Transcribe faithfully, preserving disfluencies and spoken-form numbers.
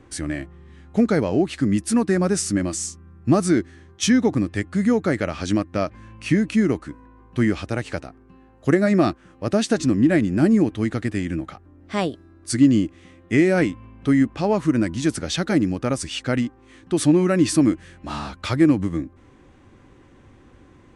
ですよね。今回は大きくみっつのテーマで進めます。まず、中国のテック業界から始まったきゅうきゅうろくという働き方。これが今、私たちの未来に何を問いかけているのか。はい。次に、エーアイ というパワフルな技術が社会にもたらす光とその裏に潜む、まあ、影の部分。